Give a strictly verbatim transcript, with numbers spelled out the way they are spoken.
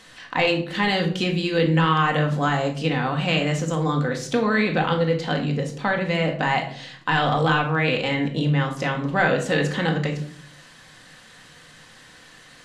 I kind of give you a nod of like, you know, hey, this is a longer story, but I'm going to tell you this part of it, but I'll elaborate in emails down the road. So it's kind of like a